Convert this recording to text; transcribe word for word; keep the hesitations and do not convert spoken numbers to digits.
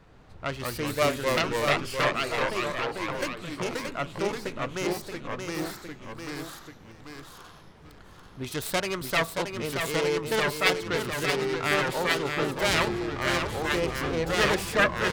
As you see, well, well, well, well, I think, I think you missed, I don't think I missed, I think I missed, I missed. He's just setting himself up, he's just setting himself up, and also goes down, and gets another shot.